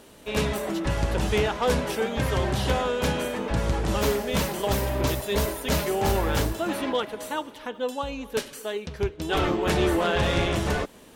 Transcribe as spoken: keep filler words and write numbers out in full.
To fear home truths on show. Home is lost, it's insecure, and those who might have helped had no way that they could know anyway.